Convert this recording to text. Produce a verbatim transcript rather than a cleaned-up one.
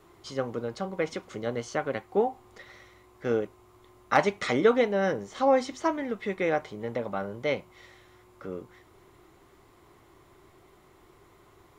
지정부는 천구백십구 년에 시작을 했고, 그 아직 달력에는 사월 십삼일로 표기가 돼 있는 데가 많은데, 그